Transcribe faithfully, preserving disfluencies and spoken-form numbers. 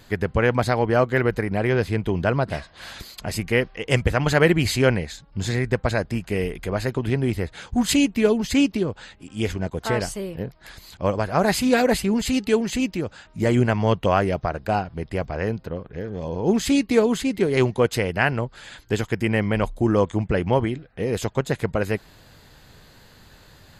que te pones más agobiado que el veterinario de ciento uno dálmatas. Así que empezamos a ver visiones. No sé si te pasa a ti, que, que vas a ir conduciendo y dices, un sitio, un sitio, y, y es una cochera. Ah, sí. ¿eh? Ahora sí, ahora sí, un sitio, un sitio, y hay una moto ahí aparcada, metida para adentro. ¿eh? Un sitio, un sitio, y hay un coche enano, de esos que tienen menos culo que un Playmobil, ¿eh? de esos coches que parece